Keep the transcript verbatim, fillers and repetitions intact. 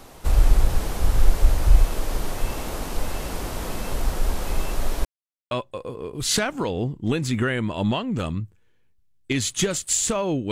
Uh, uh, several, Lindsey Graham among them, is just so